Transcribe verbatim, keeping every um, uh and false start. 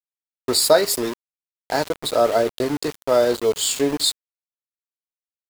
Precisely, atoms are identifiers or strings